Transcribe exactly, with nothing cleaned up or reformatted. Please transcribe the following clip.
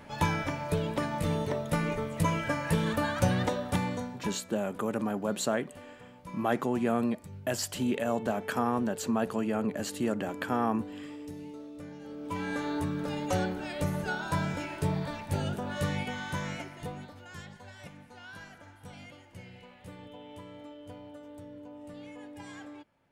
Just uh, go to my website, michael young s t l dot com. That's michael young s t l dot com.